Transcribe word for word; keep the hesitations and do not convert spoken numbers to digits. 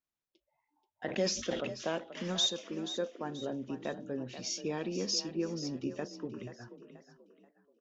Aquest apartat no s'aplica quan l'entitat beneficiària sigui una entitat pública.